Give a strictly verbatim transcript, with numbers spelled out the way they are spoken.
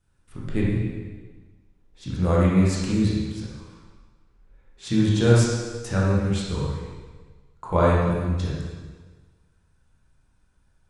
For pity. She was not even excusing herself. She was just telling her story, quietly and gently.